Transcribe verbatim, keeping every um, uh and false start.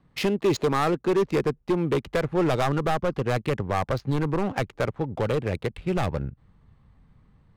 شنتہٕ استعمال کٔرِتھ ییٚتٮ۪تھ تِم بیٚکہِ طرفہٕ لگاونہٕ باپتھ ریکٹ واپس نِنہٕ برٛونٛہہ اکہِ طرفہٕ گۄڈَے ریکٹ ہلاوان۔